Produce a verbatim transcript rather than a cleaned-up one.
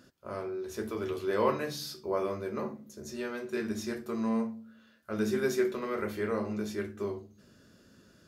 al desierto de los leones o a dónde no. Sencillamente el desierto no, al decir desierto no me refiero a un desierto